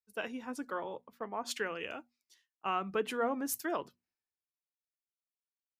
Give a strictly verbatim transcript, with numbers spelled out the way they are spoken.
is that he has a girl from Australia. Um, but Jerome is thrilled.